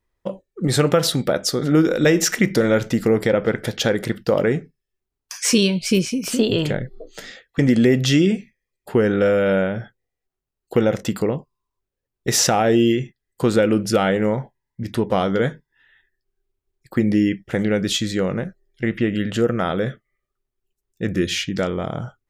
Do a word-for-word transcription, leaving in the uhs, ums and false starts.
Mi sono perso un pezzo. L'hai scritto nell'articolo che era per cacciare i criptori? Sì, sì, sì, sì. Ok. Quindi leggi quel, quell'articolo e sai cos'è lo zaino di tuo padre. Quindi prendi una decisione, ripieghi il giornale ed esci dalla,